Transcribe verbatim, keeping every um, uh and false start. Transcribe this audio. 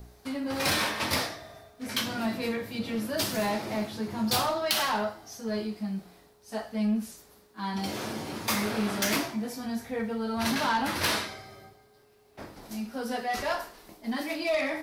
And the, this is one of my favorite features. This rack actually comes all the way out so that you can set things on it very easily. This one is curved a little on the bottom. And you close that back up. And under here,